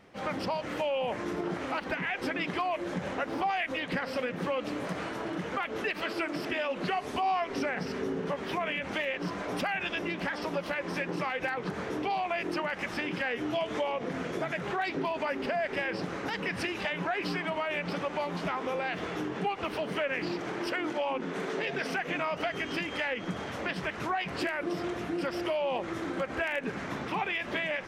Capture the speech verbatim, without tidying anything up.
The top four after Anthony Gordon and Fayette Newcastle in front. Magnificent skill, John Barnes-esque from Flonny and Beards, turning the Newcastle defence inside out. Ball into Ekitike, one one. And a great ball by Kerkez. Ekitike racing away into the box down the left. Wonderful finish, two one. In the second half, Ekitike missed a great chance to score, but then Flonny and Beards